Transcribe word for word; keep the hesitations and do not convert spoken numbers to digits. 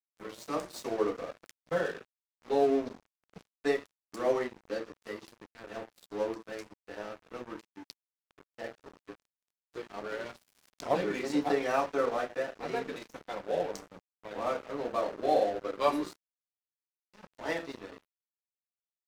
there's some sort of a very low, thick, growing vegetation to kind of help slow things down. In other words, to protect from grass. Is there anything out there like that? I think it needs some kind of wall. Well, I don't know about a wall, but well, planting a